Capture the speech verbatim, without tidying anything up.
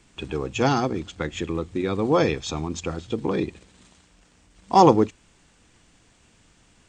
To do a job, he expects you to look the other way if someone starts to bleed. All of which